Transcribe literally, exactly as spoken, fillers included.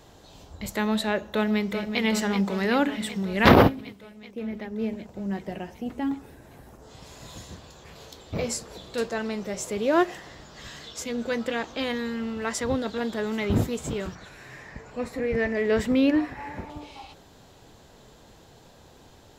Estamos actualmente en el salón comedor, es muy grande, tiene también una terracita, es totalmente exterior, se encuentra en la segunda planta de un edificio construido en el dos mil.